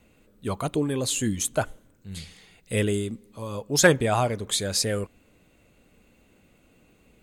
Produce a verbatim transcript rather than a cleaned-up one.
joka tunnilla syystä. Mm. Eli uh, useampia harjoituksia seuraa